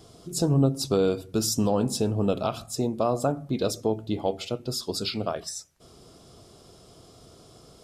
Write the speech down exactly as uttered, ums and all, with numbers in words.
achtzehnhundertzwölf bis neunzehnhundertachtzehn war Sankt Petersburg die Hauptstadt des Russischen Reichs.